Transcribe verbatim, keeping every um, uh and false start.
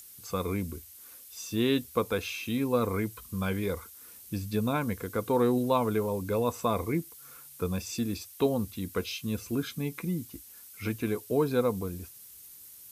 рыбы. Сеть потащила рыб наверх. Из динамика, который улавливал голоса рыб, доносились тонкие, почти неслышные крики. Жители озера были